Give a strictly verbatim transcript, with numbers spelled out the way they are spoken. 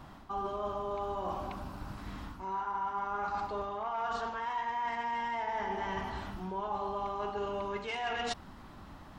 Алло, а хто ж мене молоду дівчину